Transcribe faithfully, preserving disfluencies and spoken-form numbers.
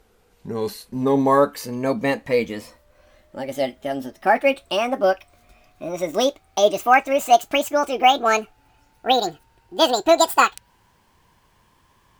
No, no marks and no bent pages. Like I said, it comes with the cartridge and the book. And this is Leap, ages four through six, preschool through grade one. Reading. Disney, Pooh Gets Stuck.